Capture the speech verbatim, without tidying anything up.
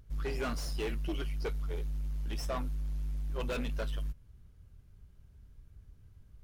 présidentielle tout de suite après, laissant Urdaneta sur